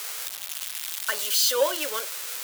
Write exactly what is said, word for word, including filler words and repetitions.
Are you sure you want...